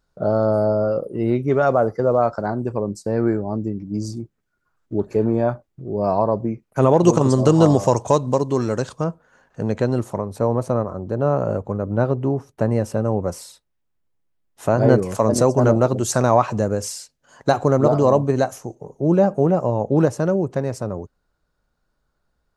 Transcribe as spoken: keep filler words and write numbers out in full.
آه يجي بقى بعد كده بقى كان عندي فرنساوي وعندي انجليزي وكيمياء وعربي. انا برضو دول كان من ضمن بصراحة. المفارقات برضو اللي رخمة ان كان الفرنساوي مثلا عندنا آه، كنا بناخده في تانية ثانوي بس. فاحنا ايوه، في تانية الفرنساوي كنا ثانوي بناخده بس. سنة واحدة بس. لا كنا بناخده يا لا، ربي، لا في اولى اولى اه اولى ثانوي وتانية ثانوي.